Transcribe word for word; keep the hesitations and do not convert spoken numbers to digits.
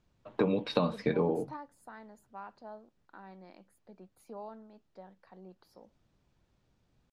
って思ってたんですけど、Geburtstag seines Vaters eine Expedition mit der Calypso.